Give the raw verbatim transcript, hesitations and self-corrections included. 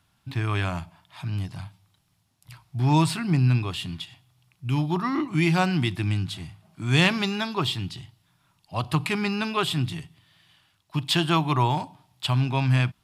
되어야 합니다. 무엇을 믿는 것인지, 누구를 위한 믿음인지, 왜 믿는 것인지, 어떻게 믿는 것인지 구체적으로 점검해